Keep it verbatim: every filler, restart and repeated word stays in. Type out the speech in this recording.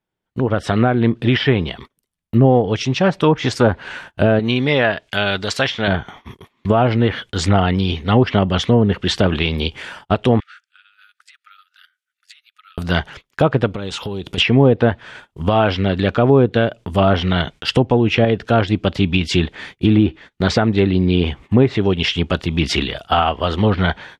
ну, рациональным решением. Но очень часто общество, не имея достаточно важных знаний, научно обоснованных представлений о том, где правда, где неправда, как это происходит, почему это важно, для кого это важно, что получает каждый потребитель, или на самом деле не мы сегодняшние потребители, а, возможно,